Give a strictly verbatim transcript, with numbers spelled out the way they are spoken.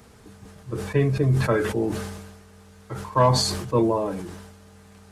The painting titled "Across the Line".